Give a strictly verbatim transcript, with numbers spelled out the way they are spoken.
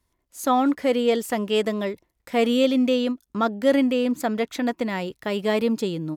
സോൺഘരിയൽ സങ്കേതങ്ങൾ ഘരിയലിന്റെയും മഗ്ഗറിന്റെയും സംരക്ഷണത്തിനായി കൈകാര്യം ചെയ്യുന്നു.